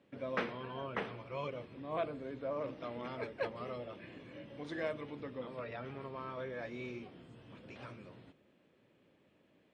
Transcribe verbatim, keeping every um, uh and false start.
No, no, el camarógrafo. No, el entrevistador. El camarógrafo, el camarógrafo. música dentro punto com. No, pero ya mismo nos van a ver allí masticando.